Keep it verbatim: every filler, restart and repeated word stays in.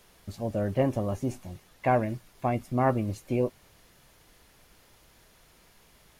Marvin's other dental assistant, Karen, finds Marvin still